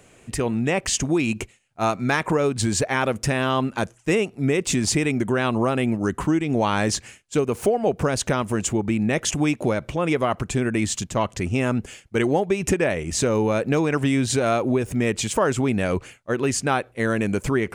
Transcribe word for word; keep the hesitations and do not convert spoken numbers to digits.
Until next week, uh, Mack Rhodes is out of town. I think Mitch is hitting the ground running recruiting-wise. So the formal press conference will be next week. We'll have plenty of opportunities to talk to him, but it won't be today. So uh, no interviews uh, with Mitch, as far as we know, or at least not, Aaron, in the three